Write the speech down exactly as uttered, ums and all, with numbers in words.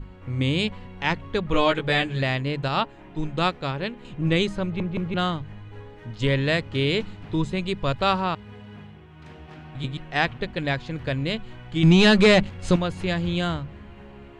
में act broadband लैने दा तुं'दा कारण नेईं समझना जेल्लै के तुसें गी पता हा कि ऐक्ट कनैक्शन कन्नै किन्नियां गै समस्यां हियां।